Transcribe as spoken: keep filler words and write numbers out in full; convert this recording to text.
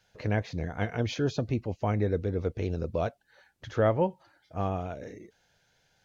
connection there. I, I'm sure some people find it a bit of a pain in the butt to travel. Uh,